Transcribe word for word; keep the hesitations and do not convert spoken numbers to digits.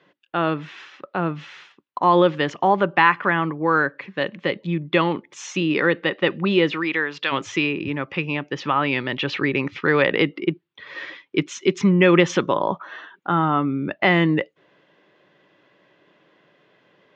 of of all of this, all the background work that that you don't see, or that that we as readers don't see, you know, picking up this volume and just reading through it. It it it's it's noticeable. Um, and